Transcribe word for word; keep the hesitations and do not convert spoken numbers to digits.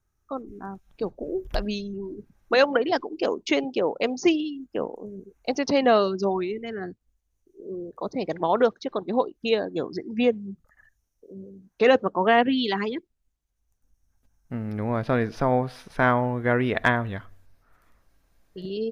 Còn là kiểu cũ, tại vì mấy ông đấy là cũng kiểu chuyên kiểu em xê, kiểu entertainer rồi ấy, nên là ừ, có thể gắn bó được, chứ còn cái hội kia kiểu diễn viên. Ừ, cái đợt mà có Gary là hay nhất. Ừ, đúng rồi, sau thì sau sao Gary ở ao nhỉ? Ý